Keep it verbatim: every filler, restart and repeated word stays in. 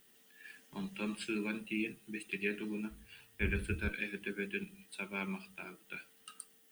Онтон сыылан тиийэн, бэстилиэ тугунан өлө сытар эһэ төбөтүн сабаамахтаабыта